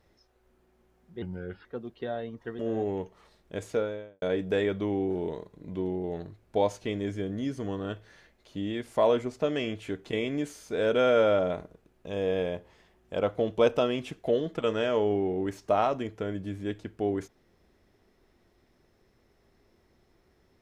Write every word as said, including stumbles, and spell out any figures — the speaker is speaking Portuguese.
benéfica do que a intervenção. Essa é a ideia do, do pós-keynesianismo, né? Que fala justamente, o Keynes era, é, era completamente contra, né, o, o Estado, então ele dizia que pô, o